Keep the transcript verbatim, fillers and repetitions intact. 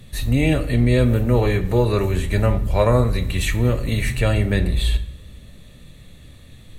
ثني إميا منو يبوض روزقنا مقران ذي كيسوي يفكا إيمانيس